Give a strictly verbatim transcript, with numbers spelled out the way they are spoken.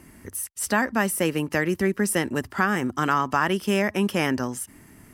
Start by saving thirty-three percent with Prime on all body care and candles.